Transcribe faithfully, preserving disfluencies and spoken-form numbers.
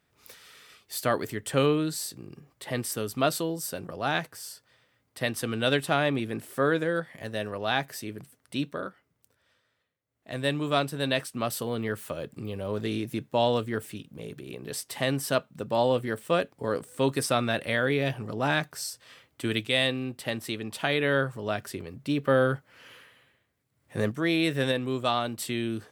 Start with your toes and tense those muscles and relax. Tense them another time even further and then relax even deeper. And then move on to the next muscle in your foot, you know, the, the ball of your feet maybe, and just tense up the ball of your foot or focus on that area and relax. Do it again, tense even tighter, relax even deeper, and then breathe, and then move on to